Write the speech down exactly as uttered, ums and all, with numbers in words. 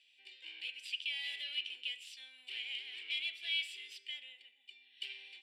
Maybe together we can get somewhere. Any place is better.